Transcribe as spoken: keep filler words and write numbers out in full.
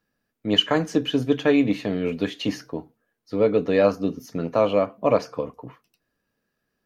"Mieszkańcy przyzwyczaili się już do ścisku, złego dojazdu do cmentarza oraz korków."